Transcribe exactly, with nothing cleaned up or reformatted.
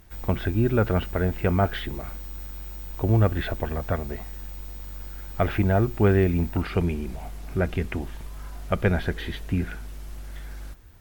Conseguir la transparencia máxima, como una brisa por la tarde. Al final puede el impulso mínimo, la quietud, apenas existir.